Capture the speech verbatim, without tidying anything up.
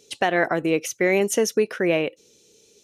better are the experiences we create.